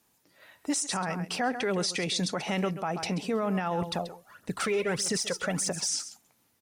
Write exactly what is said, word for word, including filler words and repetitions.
This time, character illustrations were handled by Tenhiro Naoto, the creator of Sister Princess.